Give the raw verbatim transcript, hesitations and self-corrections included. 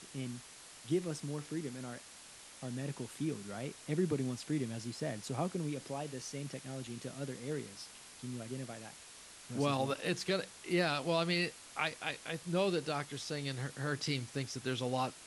and give us more freedom in our, our medical field, right? Everybody wants freedom, as you said. So how can we apply this same technology into other areas? Can you identify that? Well, it's gonna, yeah. Well, I mean, I, I, I know that Doctor Singh and her, her team thinks that there's a lot